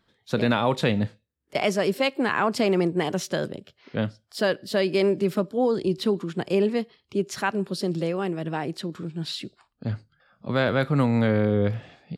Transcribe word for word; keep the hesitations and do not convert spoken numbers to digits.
Så ja. Den er aftagende? Altså, effekten er aftagende, men den er der stadigvæk. Ja. Så, så igen, det forbruget i to tusind og elleve, det er tretten procent lavere, end hvad det var i to tusind og syv. Ja. Og hvad, hvad kunne nogle øh,